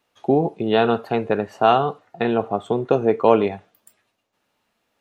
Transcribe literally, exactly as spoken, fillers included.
Moscú y ya no está interesado en los asuntos de Kolia.